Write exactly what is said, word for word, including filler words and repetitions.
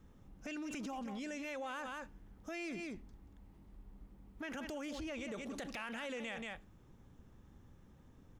เฮ้ยแล้วมึงจะยอมอย่างนี้เลยไงวะเฮ้ยแม่งทำตัวเฮี้ยอย่างเงี้ยเดี๋ยวกูจัดการให้เลยเนี่ย